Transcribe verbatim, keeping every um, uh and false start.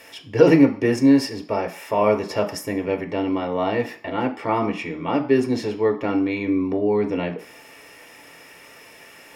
Building a business is by far the toughest thing I've ever done in my life, and I promise you, my business has worked on me more than I've